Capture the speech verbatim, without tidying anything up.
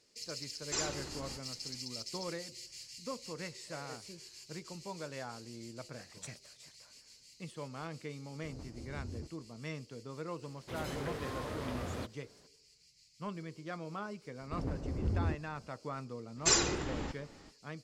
Sta di sfregare il tuo organo stridulatore. Dottoressa, eh, sì. Ricomponga le ali, la prego. Certo, certo. Insomma, anche in momenti di grande turbamento è doveroso mostrare moderazione e saggezza. Non dimentichiamo mai che la nostra civiltà è nata quando la nostra specie ha